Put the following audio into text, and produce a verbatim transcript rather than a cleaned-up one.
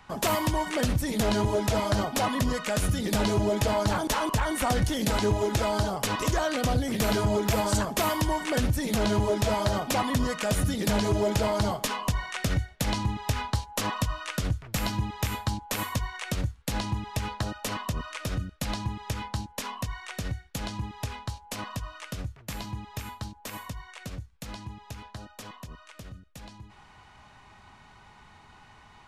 Damn movement in the whole Ghana. Money makers thing in the whole Ghana. Dance all king in the whole Ghana. The girl never leave in the whole Ghana. Damn movement in the whole Ghana. Money makers thing in the whole Ghana.